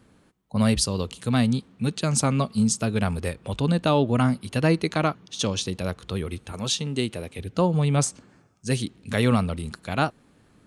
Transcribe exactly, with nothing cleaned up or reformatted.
このエピソードを聞く前にむっちゃんさんのインスタグラムで元ネタをご覧いただいてから視聴していただくとより楽しんでいただけると思います。ぜひ概要欄のリンクから